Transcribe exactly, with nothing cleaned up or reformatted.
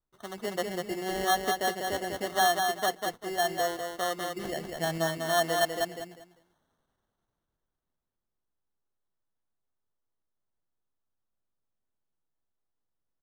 Como siempre, si no se trata de cerrar, se está estudiando todos los días, ya no, no vale la pena.